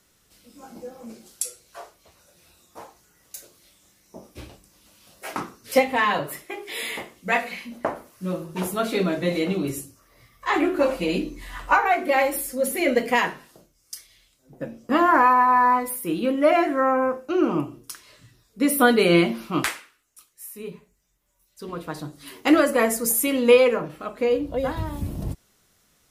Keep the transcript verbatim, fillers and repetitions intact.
Check out. Back. No, it's not showing my belly anyways. I look okay. All right, guys. We'll see you in the car. Bye-bye. See you later. Mm. This Sunday, eh? Hmm. See. Too much fashion. Anyways, guys, we'll see you later. Okay? Oh, yeah. Bye.